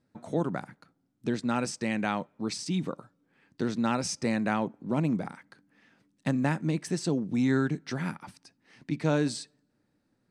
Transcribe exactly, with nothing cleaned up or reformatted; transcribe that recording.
quarterback. There's not a standout receiver. There's not a standout running back. And that makes this a weird draft because